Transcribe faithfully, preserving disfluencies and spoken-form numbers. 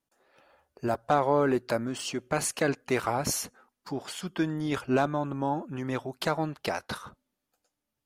La parole est à Monsieur Pascal Terrasse, pour soutenir l'amendement numéro quarante-quatre.